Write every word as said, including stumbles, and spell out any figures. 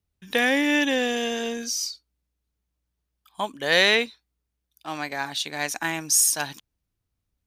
Day it is. Hump day. Oh my gosh, you guys, I am such